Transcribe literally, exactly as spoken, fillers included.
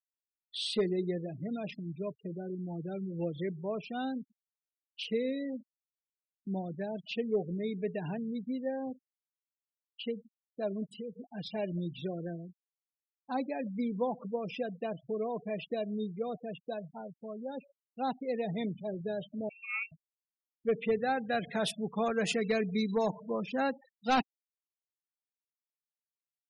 صله رحمش اونجا پدر و مادر مواظب باشن که مادر چه لقمه‌ای به دهن میگیرد که در اون طفل اثر میگذارد. اگر بیباک باشد در خوراکش، در میگاتش، در حرفایش، قطع رحم کرده است. و پدر در کسب و کارش اگر بیباک باشد قطع